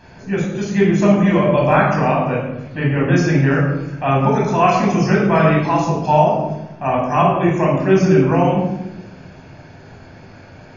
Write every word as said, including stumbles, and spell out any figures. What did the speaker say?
Just, just to give you some of you a, a backdrop that maybe you're missing here, uh, the book of Colossians was written by the Apostle Paul, uh, probably from prison in Rome.